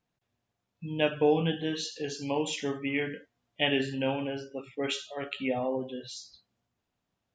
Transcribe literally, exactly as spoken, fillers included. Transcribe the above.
Nabonidus is most revered and is known as the first archaeologist.